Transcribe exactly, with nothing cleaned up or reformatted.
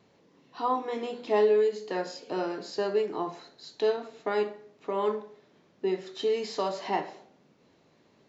How many calories does a serving of Stir Fried Prawn with Chili Sauce have?